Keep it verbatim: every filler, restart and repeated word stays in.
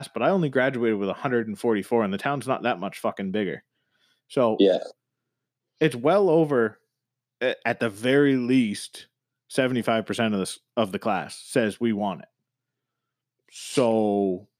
but I only graduated with one hundred forty-four, and the town's not that much fucking bigger. So yeah, it's well over, at the very least, seventy-five percent of this of the class says we want it. So